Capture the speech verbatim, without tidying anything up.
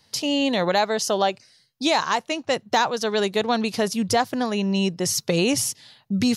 teen or whatever. So like, yeah, I think that that was a really good one because you definitely need the space before